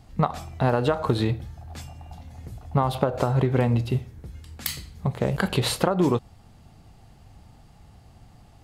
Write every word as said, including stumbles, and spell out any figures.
No, era già così. No, aspetta, riprenditi. Ok. Cacchio, è straduro.